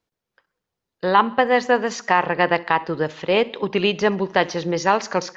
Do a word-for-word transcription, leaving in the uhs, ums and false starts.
Làmpades de descàrrega de càtode fred utilitzen voltatges més alts que els